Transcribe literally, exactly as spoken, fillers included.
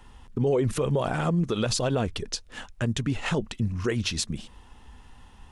The more infirm I am, the less I like it, and to be helped enrages me.